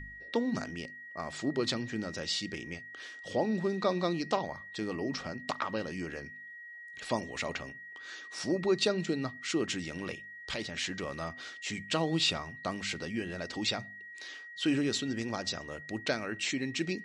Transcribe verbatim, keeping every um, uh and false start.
东南面啊，伏伯将军呢在西北面。黄昏刚刚一到啊，这个楼船打败了越人，放火烧城。伏伯将军呢设置营垒，派遣使者呢去招降当时的越人来投降。所以说这孙子兵法讲的不战而屈人之兵